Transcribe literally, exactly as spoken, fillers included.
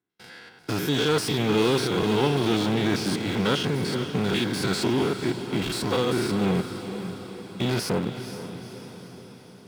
За цей час їм вдалося по-новому зрозуміти сільських мешканців, навчитися слухати і слухати з ними. І для себе.